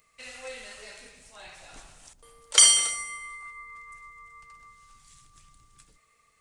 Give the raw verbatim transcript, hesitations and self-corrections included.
Wait a minute, we gotta kick the flags out.